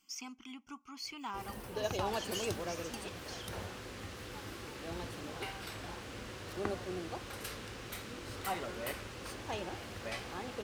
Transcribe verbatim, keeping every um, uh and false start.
sempre lhe proporcionaram passagens suficientes. 영화 제목이? 눈을 보는 거? 스파이러 왜? 스파이러? 왜? 아니 그